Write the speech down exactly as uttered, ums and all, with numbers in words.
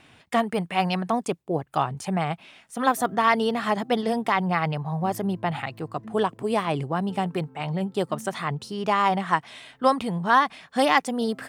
การเปลี่ยนแปลงเนี่ยมันต้องเจ็บปวดก่อนใช่ไหมสำหรับสัปดาห์นี้นะคะถ้าเป็นเรื่องการงานเนี่ยมองว่าจะมีปัญหาเกี่ยวกับผู้หลักผู้ใหญ่หรือว่ามีการเปลี่ยนแปลงเรื่องเกี่ยวกับสถานที่ได้นะคะรวมถึงว่าเฮ้ยอาจจะมี